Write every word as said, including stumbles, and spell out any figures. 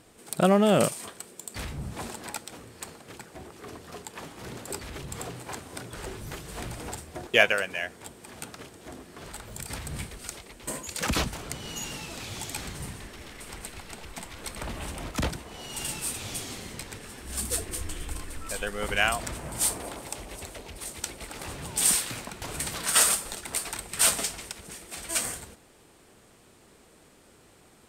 I don't know. Yeah, they're in there. Yeah, they're moving out.